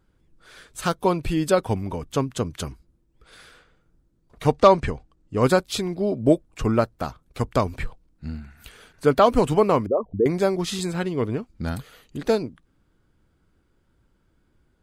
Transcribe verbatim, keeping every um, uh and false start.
사건 피의자 검거 점점점. 겹다운표. 여자친구 목 졸랐다. 겹다운표. 음. 일단 다운표가 두 번 나옵니다. 냉장고 시신 살인이거든요. 네. 일단